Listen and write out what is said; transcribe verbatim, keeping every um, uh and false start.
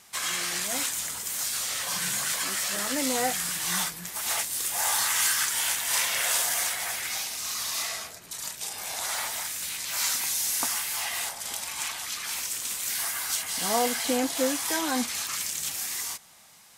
One minute. All the shampoo's gone.